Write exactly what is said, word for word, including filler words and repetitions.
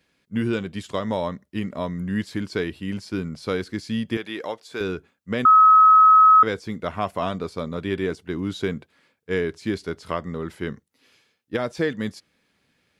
nyhederne de strømmer om, ind om nye tiltag hele tiden. Så jeg skal sige, det her det er optaget mandag, hver ting, der har forandret sig, når det her det altså bliver udsendt øh, tirsdag tretten nul fem. Jeg har talt med en